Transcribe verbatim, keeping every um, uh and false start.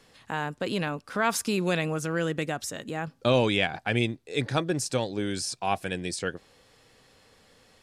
Uh, but, you know, Karofsky winning was a really big upset, yeah? Oh, yeah. I mean, incumbents don't lose often in these circumstances.